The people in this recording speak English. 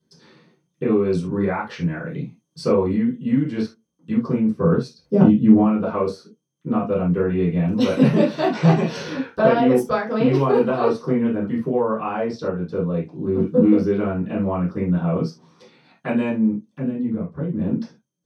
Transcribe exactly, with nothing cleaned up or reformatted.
it was reactionary. So you you just you cleaned first. Yeah. You, you wanted the house, not that I'm dirty again, but but, but you, sparkling. You wanted the house cleaner than before I started to like lose, lose it on and want to clean the house. And then and then you got pregnant.